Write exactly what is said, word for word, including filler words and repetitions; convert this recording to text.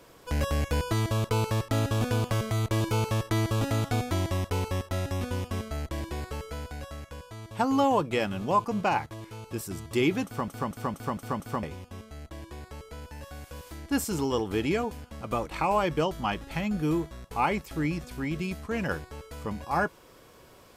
Hello again and welcome back. This is David from from from from from from This is a little video about how I built my Pangu i three three D printer from R